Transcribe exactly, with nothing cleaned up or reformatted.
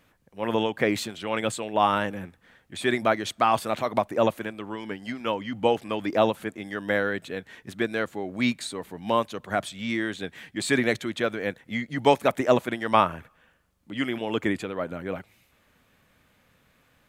one of the locations, joining us online, and you're sitting by your spouse, and I talk about the elephant in the room, and you know, you both know the elephant in your marriage, and it's been there for weeks or for months or perhaps years, and you're sitting next to each other, and you, you both got the elephant in your mind, but you don't even want to look at each other right now. You're like,